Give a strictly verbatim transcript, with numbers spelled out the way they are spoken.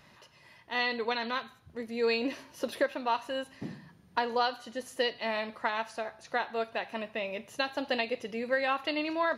And when I'm not reviewing subscription boxes, I love to just sit and craft, scrapbook, that kind of thing. It's not something I get to do very often anymore,